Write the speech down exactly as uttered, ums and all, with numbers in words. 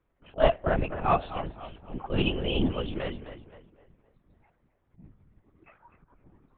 flat-running costumes, including the Englishman.